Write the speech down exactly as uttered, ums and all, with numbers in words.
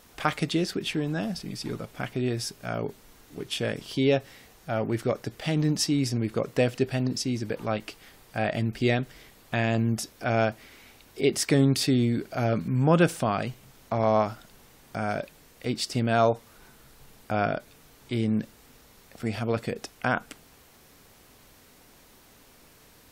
packages which are in there. So you see all the packages uh, which are here. Uh, we've got dependencies and we've got dev dependencies, a bit like uh, N P M, and uh, it's going to uh, modify our uh, H T M L uh, in, if we have a look at app